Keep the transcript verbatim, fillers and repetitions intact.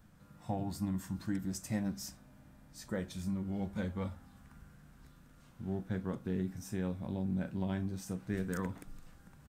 holes in them from previous tenants, scratches in the wallpaper. The wallpaper up there, you can see along that line just up there, they're all